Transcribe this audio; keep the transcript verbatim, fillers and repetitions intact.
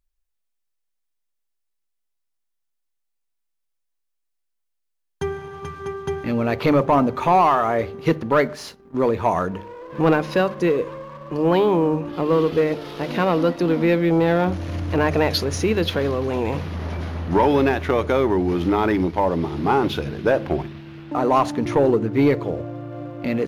And when I came up on the car, I hit the brakes really hard. When I felt it lean a little bit, I kind of looked through the rearview mirror, and I can actually see the trailer leaning. Rolling that truck over was not even part of my mindset at that point. I lost control of the vehicle, and it